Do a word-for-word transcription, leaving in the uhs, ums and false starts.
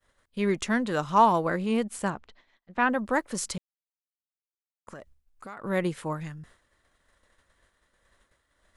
He returned to the hall where he had supped and found a breakfast table got ready for him.